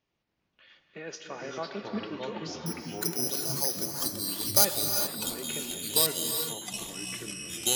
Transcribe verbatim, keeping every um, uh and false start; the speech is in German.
Er ist Er ist verheiratet mit Ute verheiratet Ochs, mit Ute geborener Ochs. Haupt. Die beiden haben drei Kinder. Die beiden haben drei Kinder.